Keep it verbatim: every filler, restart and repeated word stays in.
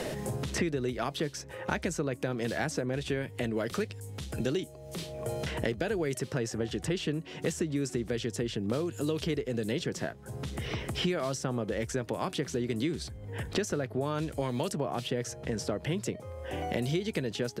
To delete objects, I can select them in the Asset Manager and right-click, Delete. A better way to place vegetation is to use the Vegetation mode located in the Nature tab. Here are some of the example objects that you can use. Just select one or multiple objects and start painting. And here you can adjust